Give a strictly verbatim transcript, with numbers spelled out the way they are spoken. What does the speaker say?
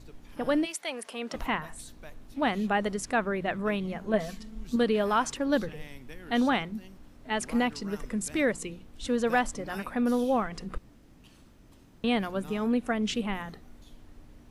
Yet when these things came to pass, when, by the discovery that Vrain yet lived, Lydia lost her liberty, and when, as connected with the conspiracy, she was arrested on a criminal warrant, and Anna was the only friend she had.